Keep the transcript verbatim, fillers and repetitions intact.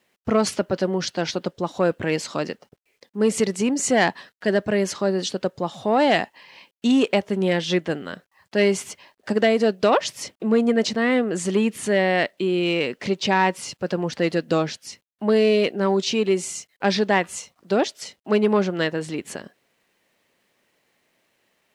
просто потому, что что-то плохое происходит. Мы сердимся, когда происходит что-то плохое, и это неожиданно. То есть, когда идет дождь, мы не начинаем злиться и кричать, потому что идет дождь. Мы научились ожидать дождь, мы не можем на это злиться.